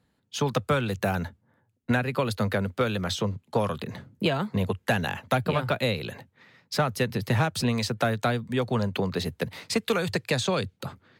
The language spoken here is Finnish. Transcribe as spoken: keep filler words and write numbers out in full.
sulta pöllitään, nämä rikolliset on käynyt pöllimässä sun kortin. Joo. Niin kuin tänään, taikka vaikka eilen. Sä oot tietysti Häpslingissä tai, tai jokunen tunti sitten. Sitten tulee yhtäkkiä soitto.